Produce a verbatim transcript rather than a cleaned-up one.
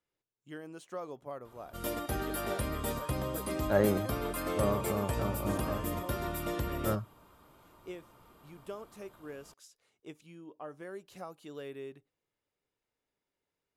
you're in the struggle part of life. Ay. Oh, oh, oh, oh, oh. Uh. If you don't take risks, if you are very calculated,